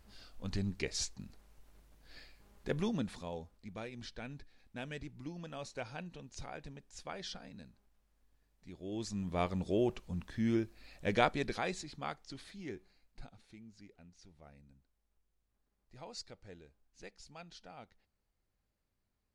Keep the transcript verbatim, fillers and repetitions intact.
und den Gästen. Der Blumenfrau, die bei ihm stand, nahm er die Blumen aus der Hand und zahlte mit zwei Scheinen. Die Rosen waren rot und kühl, er gab ihr dreißig Mark zu viel, da fing sie an zu weinen. Die Hauskapelle, sechs Mann stark,